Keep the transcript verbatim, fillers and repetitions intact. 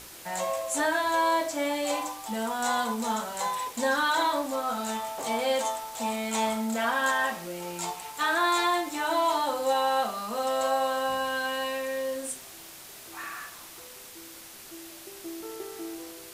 hesitate no more, no more. It cannot wait. I'm yours. Wow.